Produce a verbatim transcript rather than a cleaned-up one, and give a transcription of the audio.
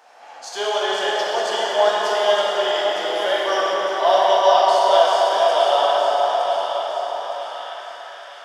Still, it is a twenty-one ten lead in favor of the Bucks.